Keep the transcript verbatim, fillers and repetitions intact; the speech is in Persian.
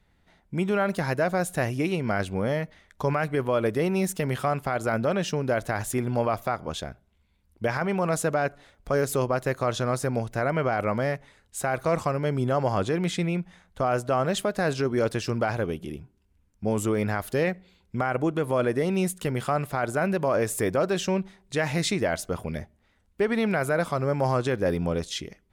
میدونن که هدف از تهیه این مجموعه کمک به والدینی است که میخوان فرزندانشون در تحصیل موفق باشن. به همین مناسبت پای صحبت کارشناس محترم برنامه سرکار خانم مینا مهاجر میشینیم تا از دانش و تجربیاتشون بهره بگیریم. موضوع این هفته مربوط به والدینی است که میخوان فرزند با استعدادشون جهشی درس بخونه. ببینیم نظر خانم مهاجر در این مورد چیه.